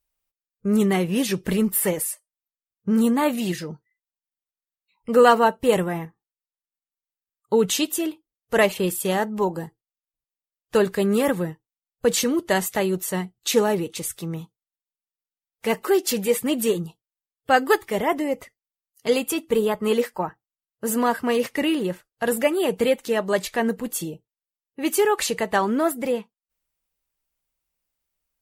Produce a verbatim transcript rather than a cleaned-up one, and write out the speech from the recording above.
Ненавижу принцесс. Ненавижу. Глава первая. Учитель — профессия от Бога. Только нервы почему-то остаются человеческими. Какой чудесный день! Погодка радует. Лететь приятно и легко. Взмах моих крыльев разгоняет редкие облачка на пути. Ветерок щекотал ноздри.